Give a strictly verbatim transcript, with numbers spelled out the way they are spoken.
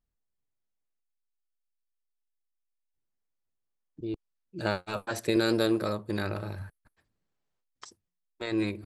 Nah, pasti nonton kalau final lah. Main nih.